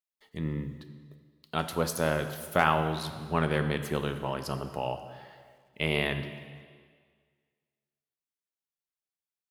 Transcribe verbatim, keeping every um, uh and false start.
and Atuesta fouls one of their midfielders while he's on the ball. And